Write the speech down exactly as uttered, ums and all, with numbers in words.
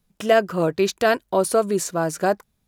इतल्या घट इश्टान असो विस्वासघात